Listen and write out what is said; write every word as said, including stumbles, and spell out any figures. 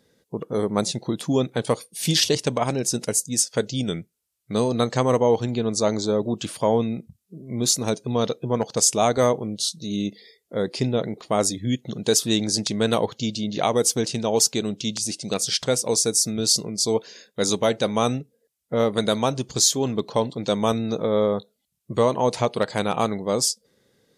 oder äh, manchen Kulturen einfach viel schlechter behandelt sind, als die es verdienen. Ne? Und dann kann man aber auch hingehen und sagen, so ja gut, die Frauen müssen halt immer immer noch das Lager und die äh, Kinder quasi hüten und deswegen sind die Männer auch die, die in die Arbeitswelt hinausgehen und die, die sich dem ganzen Stress aussetzen müssen und so. Weil sobald der Mann, äh, wenn der Mann Depressionen bekommt und der Mann äh, Burnout hat oder keine Ahnung was,